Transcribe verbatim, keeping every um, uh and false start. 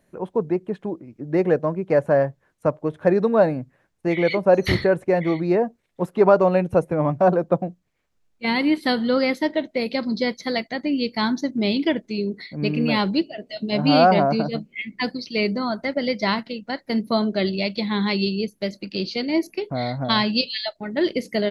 उसको देख के स्टू देख लेता हूँ कि कैसा है, सब कुछ खरीदूंगा नहीं, देख लेता हूँ सारी फीचर्स क्या हैं जो भी है, उसके बाद ऑनलाइन सस्ते में मंगा लेता हूँ। यार ये सब लोग ऐसा करते हैं क्या? मुझे अच्छा लगता था ये काम सिर्फ मैं ही करती हूँ, लेकिन ये न- आप भी करते हो, मैं भी यही हाँ हाँ करती हूँ। हाँ जब ऐसा कुछ लेना होता है पहले जाके एक बार कंफर्म कर लिया कि हाँ हाँ ये ये स्पेसिफिकेशन है इसके, हाँ हाँ हाँ ये वाला मॉडल इस कलर